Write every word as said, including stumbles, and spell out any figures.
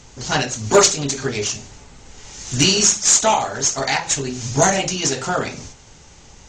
planets bursting into creation. These stars are actually bright ideas occurring